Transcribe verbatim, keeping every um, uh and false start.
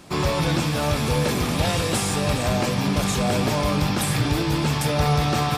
Another medicine, how much I want to die.